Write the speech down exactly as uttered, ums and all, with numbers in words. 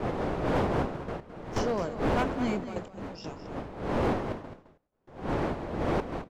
Джой, как наебать мужа?